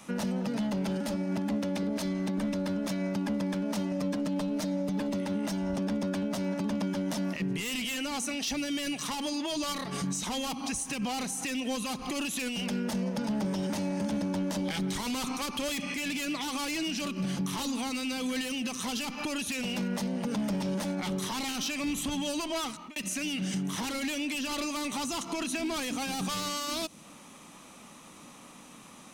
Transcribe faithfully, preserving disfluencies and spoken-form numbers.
Берген асың шынымен қабыл болар, сауапты істе бар істен озат көрсең. Тамаққа тойып келген ағайын жұрт, қалғанына өлеңді қажап көрсең. Қарашығым су болып ағып кетсін, қар өлеңге жарылған қазақ көрсем ай қаяқа.